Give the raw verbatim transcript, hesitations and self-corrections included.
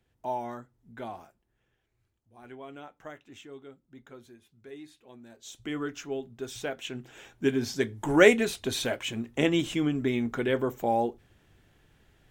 our God. Why do I not practice yoga? Because it's based on that spiritual deception that is the greatest deception any human being could ever fall